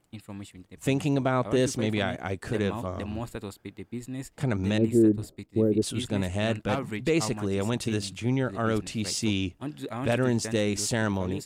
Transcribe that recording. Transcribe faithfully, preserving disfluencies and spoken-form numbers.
information. Thinking about this, maybe I, I could have um, the most that will speak the business, kind of measured where this was going to head. But basically, I went to this junior R O T C Veterans Day ceremony